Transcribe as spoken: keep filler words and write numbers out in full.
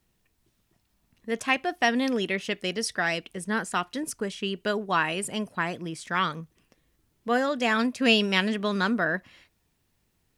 The type of feminine leadership they described is not soft and squishy, but wise and quietly strong. Boiled down to a manageable number,